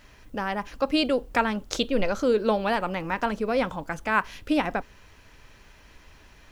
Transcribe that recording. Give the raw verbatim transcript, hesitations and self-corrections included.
ได้ได้ก็พี่ดูกำลังคิดอยู่เนี่ยก็คือลงไว้หลายตำแหน่งมากกำลังคิดว่าอย่างของกัสกาพี่อยากแบบ